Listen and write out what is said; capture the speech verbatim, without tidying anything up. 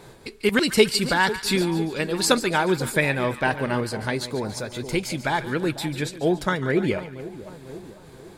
it really takes you back to, and it was something I was a fan of back when I was in high school and such, it takes you back really to just old-time radio.